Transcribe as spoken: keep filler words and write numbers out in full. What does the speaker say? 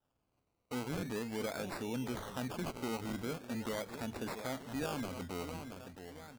Oribe wurde als Sohn des Francisco Oribe in der Francisca Viana geboren.